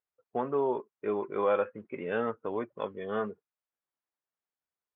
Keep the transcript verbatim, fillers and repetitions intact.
Quando eu eu era, assim, criança, oito, nove anos